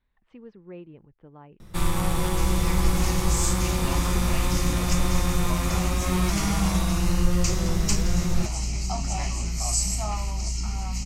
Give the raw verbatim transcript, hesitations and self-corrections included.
She was radiant with delight. Okay, so, um...